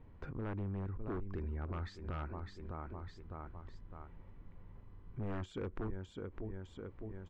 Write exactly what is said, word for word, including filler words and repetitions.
Vladimir Putinia vastaan. Myös myös myös